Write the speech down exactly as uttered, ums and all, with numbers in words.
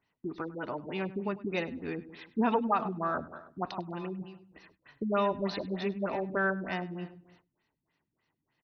super little. You know, I think once you get into it, you have a lot more autonomy. You know, as, as you get older and